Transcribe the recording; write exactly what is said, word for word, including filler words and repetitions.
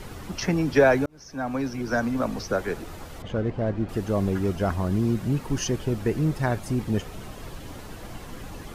چنین جریان سینمای زیرزمینی و مستقلی. اشاره کردید که جامعه جهانی میکوشه که به این ترتیب نش...